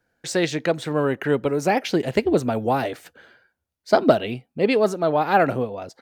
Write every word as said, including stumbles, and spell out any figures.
conversation comes from a recruit, but it was actually, I think it was my wife. Somebody, maybe it wasn't my wife. I don't know who it was.